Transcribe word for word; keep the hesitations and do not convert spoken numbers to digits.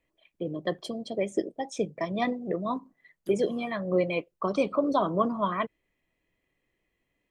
để mà tập trung cho cái sự phát triển cá nhân, đúng không? Ví Đúng dụ rồi. như là người này có thể không giỏi môn hóa